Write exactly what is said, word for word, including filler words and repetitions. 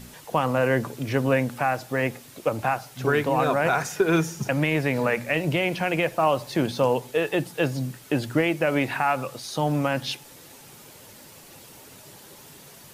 Juan Leder dribbling, fast break, um, pass to Breaking Galan, up right? passes. Amazing, like, and getting, trying to get fouls too. So it, it's, it's, it's great that we have so much